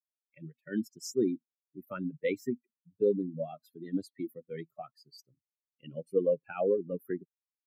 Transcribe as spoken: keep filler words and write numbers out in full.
and returns to sleep, we find the basic building blocks for the M S P four thirty clock system: an ultra-low power, low frequency